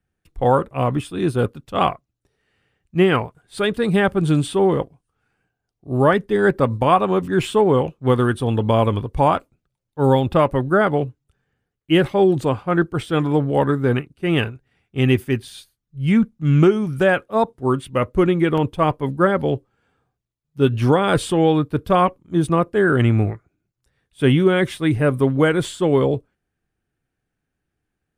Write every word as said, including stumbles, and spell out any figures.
part, obviously, is at the top. Now, same thing happens in soil. Right there at the bottom of your soil, whether it's on the bottom of the pot or on top of gravel, it holds one hundred percent of the water that it can. And if it's you move that upwards by putting it on top of gravel, the dry soil at the top is not there anymore. So you actually have the wettest soil